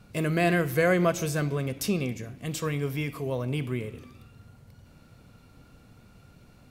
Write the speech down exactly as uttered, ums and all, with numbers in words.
in a manner very much resembling a teenager entering a vehicle while inebriated.